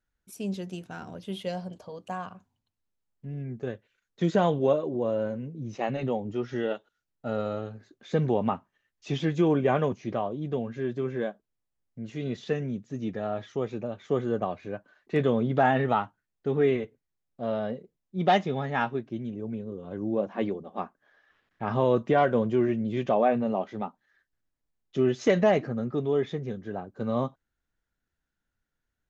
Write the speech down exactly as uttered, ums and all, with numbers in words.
性质地方，我就觉得很头大。嗯，对，就像我我以前那种就是呃申博嘛，其实就两种渠道，一种是就是你去申你自己的硕士的硕士的导师，这种一般是吧，都会呃一般情况下会给你留名额，如果他有的话。然后第二种就是你去找外面的老师嘛，就是现在可能更多是申请制了，可能